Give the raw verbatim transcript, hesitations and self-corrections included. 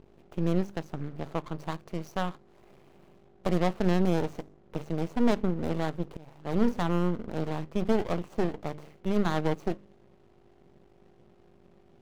de mennesker, som jeg får kontakt til, så er det i hvert fald noget med at sms'er med dem, eller vi kan ringe sammen, eller de ved altid, at lige meget hvad tid